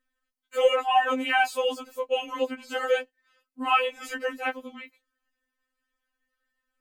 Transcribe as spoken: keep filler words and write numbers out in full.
Going hard on the assholes in the football world who deserve it. Ryan, who's your third tackle of the week?